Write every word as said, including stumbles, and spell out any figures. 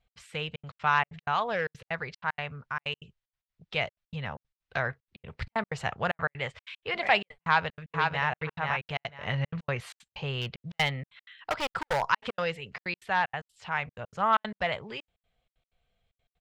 saving five dollars every time I get, you know, or you know, ten percent, whatever it is. Even right. if I get the habit of having that every time I get an invoice paid, then okay, cool. I can always increase that as time goes on, but at least